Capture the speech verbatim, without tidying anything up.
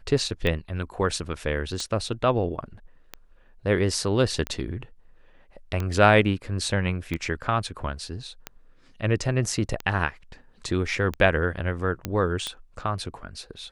participant in the course of affairs is thus a double one. There is solicitude, anxiety concerning future consequences, and a tendency to act to assure better and avert worse consequences.